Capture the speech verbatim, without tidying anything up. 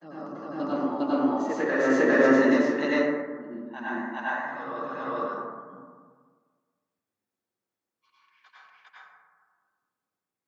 ただの、ただの世界世界線ですね。はい、はい、なるほど、なるほど。